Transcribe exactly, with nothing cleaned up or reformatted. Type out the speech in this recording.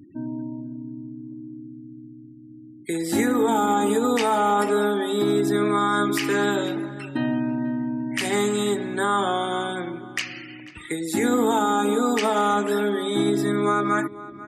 'Cause you are, you are the reason why I'm still hanging on. 'Cause you are, you are the reason why my